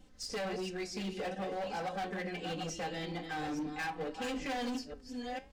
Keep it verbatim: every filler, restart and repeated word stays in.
So we received a total of one hundred eighty-seven um, applications.